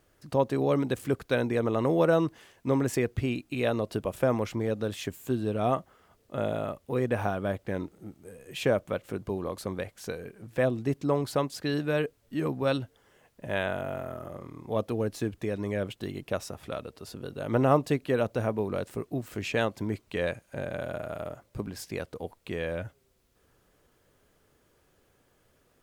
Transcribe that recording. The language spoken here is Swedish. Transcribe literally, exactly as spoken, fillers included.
resultat i år, men det fluktar en del mellan åren. Normaliserat P E, någon typ av femårsmedel, tjugofyra. Uh, och är det här verkligen köpvärt för ett bolag som växer väldigt långsamt, skriver Joel. Uh, och att årets utdelning överstiger kassaflödet och så vidare. Men han tycker att det här bolaget får oförtjänt mycket uh, publicitet och uh,